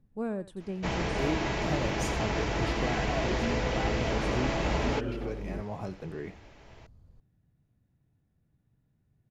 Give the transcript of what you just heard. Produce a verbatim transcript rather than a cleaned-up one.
Words were dangerous. Eight tenets have been prescribed for good animal husbandry.